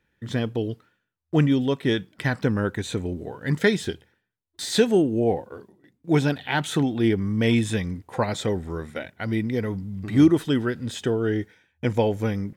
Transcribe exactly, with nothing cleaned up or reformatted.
For example, when you look at Captain America Civil War, and face it, Civil War was an absolutely amazing crossover event. I mean, you know, beautifully written story involving